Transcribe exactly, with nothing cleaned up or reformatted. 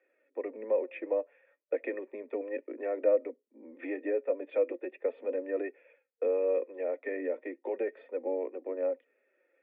podobnýma očima, tak je nutný to umě, nějak dát do, vědět a my třeba doteďka jsme neměli uh, nějaký, nějaký kodex nebo, nebo nějaký